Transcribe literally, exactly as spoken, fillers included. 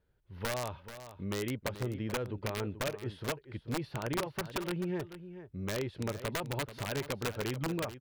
واہ، میری پسندیدہ دکان پر اس وقت کتنی ساری آفرز چل رہی ہیں! میں اس مرتبہ بہت سارے کپڑے خرید لوں گا۔